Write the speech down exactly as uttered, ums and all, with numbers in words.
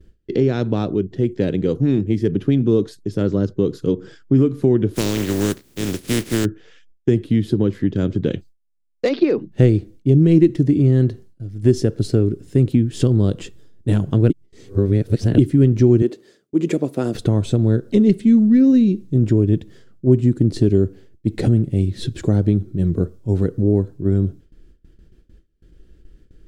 the A I bot would take that and go, hmm, he said between books, it's not his last book. So we look forward to following your work in the future. Thank you so much for your time today. Thank you. Hey, you made it to the end of this episode. Thank you so much. Now, I'm going to, if you enjoyed it, would you drop a five star somewhere? And if you really enjoyed it, would you consider becoming a subscribing member over at War Room